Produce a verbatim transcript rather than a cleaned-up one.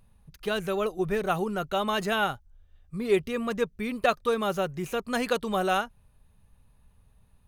इतक्या जवळ उभे राहू नका माझ्या! मी एटीएममध्ये पिन टाकतोय माझा, दिसत नाही का तुम्हाला?